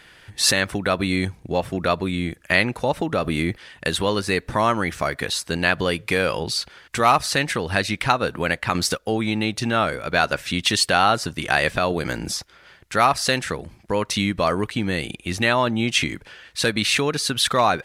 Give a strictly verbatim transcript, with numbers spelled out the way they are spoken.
Sample W, Waffle W, and Quaffle W, as well as their primary focus, the NAB League Girls, Draft Central has you covered when it comes to all you need to know about the future stars of the A F L Women's. Draft Central, brought to you by Rookie Me, is now on YouTube, so be sure to subscribe